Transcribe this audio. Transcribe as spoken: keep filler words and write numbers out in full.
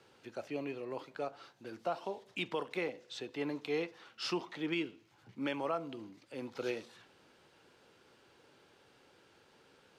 hidrológica del Tajo y por qué se tienen que suscribir memorándum entre